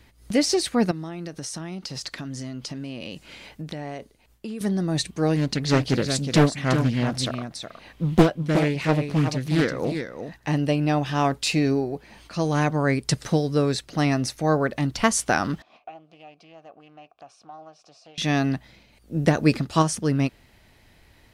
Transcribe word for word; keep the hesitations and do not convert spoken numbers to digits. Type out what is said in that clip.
This is where the mind of the scientist comes in to me, that even the most brilliant executives, executives don't have, don't the, have answer, the answer, but they, but have, they a point, have of, view, point of view, and they know how to collaborate to pull those plans forward and test them. And the idea that we make the smallest decision that we can possibly make